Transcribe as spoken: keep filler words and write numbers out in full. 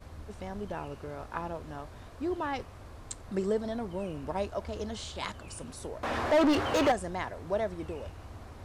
The Family Dollar, girl. I don't know. You might be living in a room, right? Okay, in a shack of some sort. Baby, it doesn't matter. Whatever you're doing.